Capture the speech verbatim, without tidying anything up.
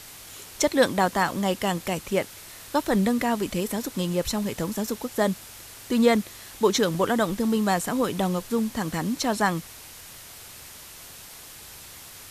Chất lượng đào tạo ngày càng cải thiện, góp phần nâng cao vị thế giáo dục nghề nghiệp trong hệ thống giáo dục quốc dân. Tuy nhiên, Bộ trưởng Bộ Lao động Thương binh và Xã hội Đào Ngọc Dung thẳng thắn cho rằng